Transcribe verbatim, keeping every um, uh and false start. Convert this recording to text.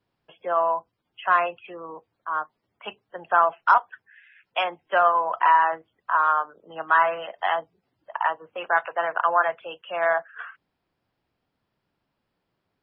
still trying to uh, pick themselves up. And so as, um, you know, my, as, as a state representative, I want to take care